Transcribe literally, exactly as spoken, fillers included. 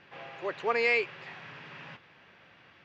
four twenty-eight.